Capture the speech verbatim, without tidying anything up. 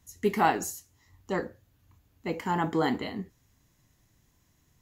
because they're they kind of blend in.